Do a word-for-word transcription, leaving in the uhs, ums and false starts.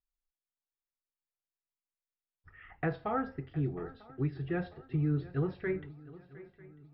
As far as the keywords, we suggest to use illustrate,